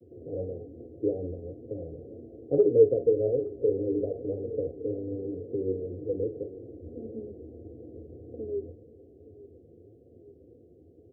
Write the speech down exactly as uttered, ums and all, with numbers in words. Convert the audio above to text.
beyond that. Um, I think most of it right, so maybe that's manifesting into the nature. Mm-hmm.